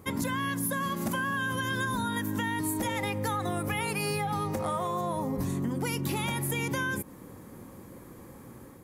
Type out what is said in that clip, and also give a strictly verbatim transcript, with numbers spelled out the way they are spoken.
I drive so far with only fat static on the radio, oh, and we can't see those